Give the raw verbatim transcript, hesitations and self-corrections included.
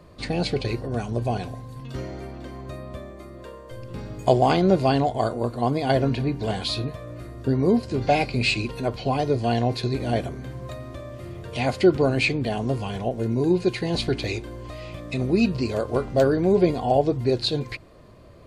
transfer tape around the vinyl. Align the vinyl artwork on the item to be blasted, remove the backing sheet and apply the vinyl to the item. After burnishing down the vinyl, remove the transfer tape and weed the artwork by removing all the bits and pieces.